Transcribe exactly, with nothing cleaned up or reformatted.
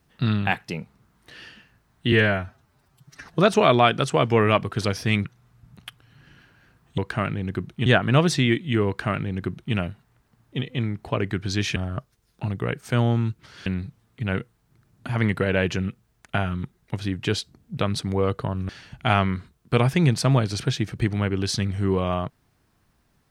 mm. acting. Yeah. Well, that's what I like. That's why I brought it up, because I think you're currently in a good... Yeah, I mean, obviously you're currently in a good, you know, in in quite a good position uh, on a great film, and, you know, having a great agent. Um, obviously, you've just done some work on... Um, but I think in some ways, especially for people maybe listening who are